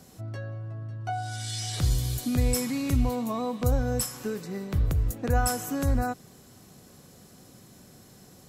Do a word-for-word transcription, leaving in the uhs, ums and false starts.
मेरी मोहब्बत तुझे रास ना